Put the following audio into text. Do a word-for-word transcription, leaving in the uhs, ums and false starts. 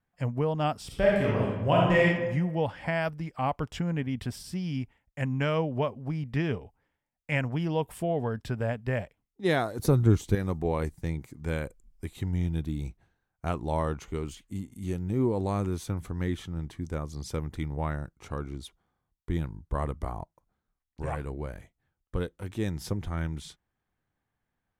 and will not speculate. One day you will have the opportunity to see and know what we do, and we look forward to that day. Yeah, it's understandable, I think, that the community at large goes, you knew a lot of this information in two thousand seventeen. Why aren't charges being brought about right yeah. away? But again, sometimes